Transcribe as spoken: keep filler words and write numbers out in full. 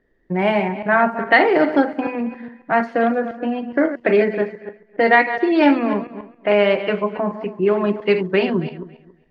Né? Nossa, até eu tô assim, achando assim, surpresa. Será que hum, é, eu vou conseguir um emprego bem